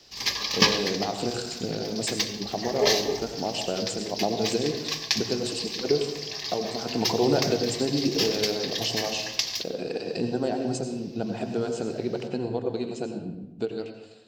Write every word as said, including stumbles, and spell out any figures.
آه، مع فراخ آه، مثلا محمره او فراخ ما اعرفش بقى مثلا معموله ازاي بكذا صوص مختلف، او مثلا حتى مكرونه، ده بالنسبه لي آه، عشرة على عشرة. آه، انما يعني مثلا لما احب مثلا اجيب اكل تاني من بره بجيب مثلا برجر.